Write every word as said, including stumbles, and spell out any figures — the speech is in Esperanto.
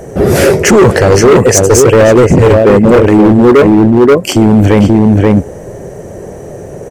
Ĉu estas reale Herbeno Rejnulo, kiun renkontis